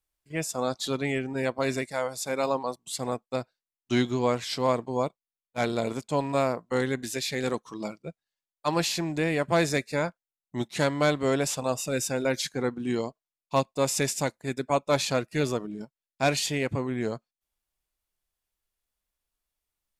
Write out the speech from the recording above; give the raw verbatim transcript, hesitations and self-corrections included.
Ya sanatçıların yerine yapay zeka vesaire alamaz. Bu sanatta duygu var, şu var, bu var derlerdi. Tonla böyle bize şeyler okurlardı. Ama şimdi yapay zeka mükemmel böyle sanatsal eserler çıkarabiliyor. Hatta ses taklit edip hatta şarkı yazabiliyor. Her şeyi yapabiliyor.